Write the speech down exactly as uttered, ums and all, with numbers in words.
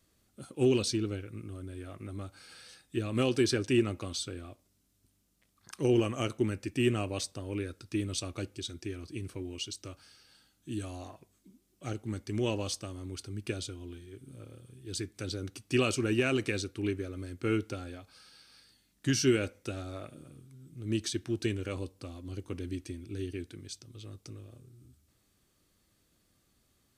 Oula Silvernoinen ja nämä. Ja me oltiin siellä Tiinan kanssa ja Oulan argumentti Tiinaa vastaan oli, että Tiina saa kaikki sen tiedot Infowarsista ja argumentti mua vastaan, mä en muista mikä se oli. Ja sitten sen tilaisuuden jälkeen se tuli vielä meidän pöytään ja kysyi, että no, miksi Putin rahoittaa Marko De Wittin leiriytymistä. Mä sanoin, että no,